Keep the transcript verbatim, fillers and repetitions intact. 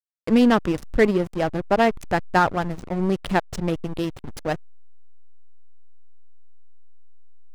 It may not be as pretty as the other, but I expect that one is only kept to make engagements with.